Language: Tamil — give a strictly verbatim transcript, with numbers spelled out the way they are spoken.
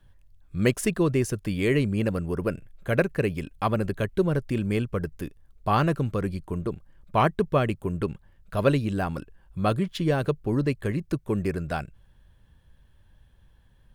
மெக்சிகோ தேசத்து ஏழை மீனவன் ஒருவன் கடற்கரையில் அவனது கட்டுமரத்தில் மேல் படுத்து பானகம் பருகிக் கொண்டும் பாட்டுப் பாடிக் கொண்டும் கவலையில்லாமல் மகிழ்ச்சியாகப் பொழுதைக் கழித்துக் கொண்டிருந்தான்.